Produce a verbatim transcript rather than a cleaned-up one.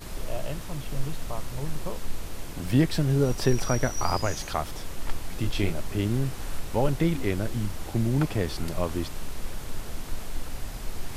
Det er Anton, journalist fra Kommunen K. Virksomheder tiltrækker arbejdskraft. De tjener penge, hvor en del ender i kommunekassen, og hvis